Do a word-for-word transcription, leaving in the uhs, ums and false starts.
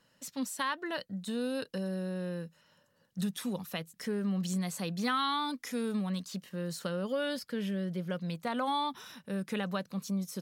Responsable de, euh, de tout, en fait. Que mon business aille bien, que mon équipe soit heureuse, que je développe mes talents, euh, que la boîte continue de se